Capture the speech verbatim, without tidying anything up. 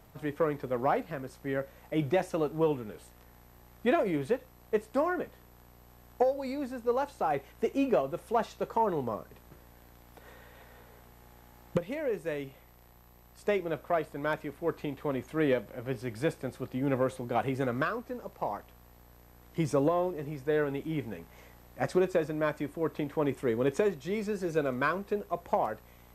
referring to the right hemisphere, a desolate wilderness. You don't use it. It's dormant. All we use is the left side, the ego, the flesh, the carnal mind. But here is a statement of Christ in Matthew fourteen twenty-three of, of his existence with the universal God. He's in a mountain apart. He's alone, and he's there in the evening. That's what it says in Matthew fourteen twenty-three. When it says Jesus is in a mountain apart,